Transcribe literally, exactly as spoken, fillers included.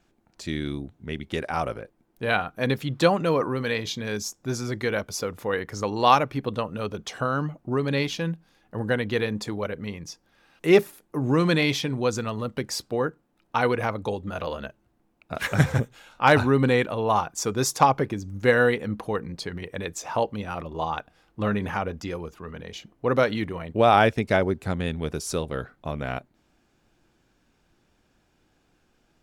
to maybe get out of it. Yeah. And if you don't know what rumination is, this is a good episode for you because a lot of people don't know the term rumination, and we're going to get into what it means. If rumination was an Olympic sport, I would have a gold medal in it. Uh, I ruminate a lot. So this topic is very important to me, and it's helped me out a lot learning how to deal with rumination. What about you, Dwayne? Well, I think I would come in with a silver on that.